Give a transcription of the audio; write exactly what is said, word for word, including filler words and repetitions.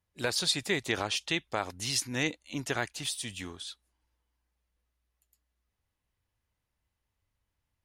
La société a été rachetée par Disney Interactive Studios.